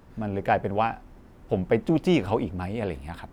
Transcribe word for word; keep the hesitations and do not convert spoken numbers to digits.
มันเลยกลายเป็นว่าผมไปจู้จี้เขาอีกไหมอะไรอย่างเงี้ยครับ